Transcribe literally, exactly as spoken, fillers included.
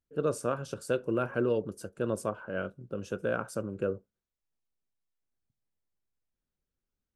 كده الصراحة الشخصيات كلها حلوة ومتسكنة صح، يعني انت مش هتلاقي احسن من كده.